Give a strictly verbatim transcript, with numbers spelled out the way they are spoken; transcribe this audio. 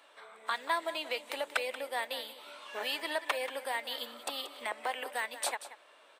అన్నామని వ్యక్తుల పేర్లు గాని, వీధుల పేర్లు గాని, ఇంటి నెంబర్లు గాని చెప్ప